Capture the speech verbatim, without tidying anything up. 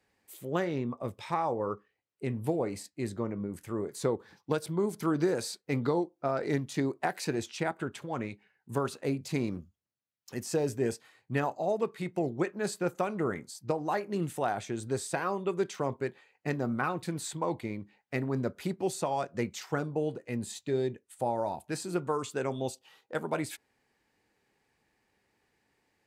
flame of power in voice is going to move through it. So let's move through this and go uh, into Exodus chapter twenty, verse eighteen. It says this, "Now all the people witnessed the thunderings, the lightning flashes, the sound of the trumpet, and the mountain smoking. And when the people saw it, they trembled and stood far off." This is a verse that almost everybody's